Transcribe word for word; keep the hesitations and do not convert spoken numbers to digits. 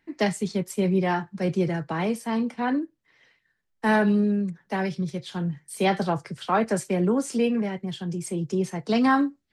dass ich jetzt hier wieder bei dir dabei sein kann. Ähm, da habe ich mich jetzt schon sehr darauf gefreut, dass wir loslegen. Wir hatten ja schon diese Idee seit längerem.